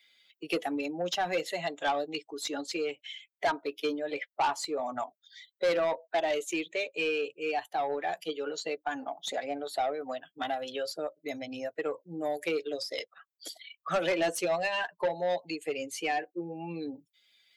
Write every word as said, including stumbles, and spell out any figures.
y que también muchas veces ha entrado en discusión si es tan pequeño el espacio o no. Pero para decirte, eh, eh, hasta ahora que yo lo sepa, no. Si alguien lo sabe, bueno, maravilloso, bienvenido, pero no que lo sepa. Con relación a cómo diferenciar un,